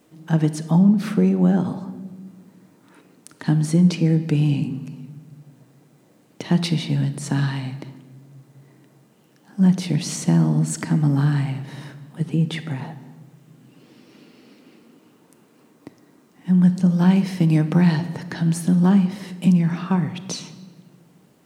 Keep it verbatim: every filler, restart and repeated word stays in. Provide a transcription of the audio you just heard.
of its own free will, comes into your being, touches you inside, lets your cells come alive with each breath. And with the life in your breath comes the life in your heart.